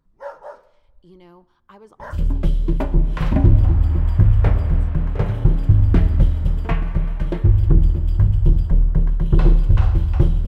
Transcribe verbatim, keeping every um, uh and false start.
You know, I was also